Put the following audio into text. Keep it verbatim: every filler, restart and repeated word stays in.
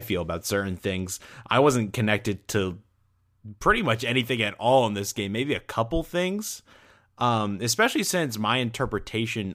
feel about certain things. I wasn't connected to pretty much anything at all in this game, maybe a couple things, um, especially since my interpretation